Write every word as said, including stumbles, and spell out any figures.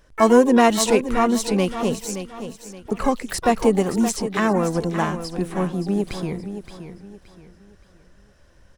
Although the magistrate promised to make haste, Lecoq expected that at least an hour would elapse before he reappeared.